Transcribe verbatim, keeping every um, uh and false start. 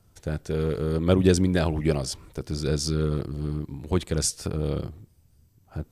Tehát, mert ugye ez mindenhol ugyanaz. Tehát ez, ez hogy kell ezt hát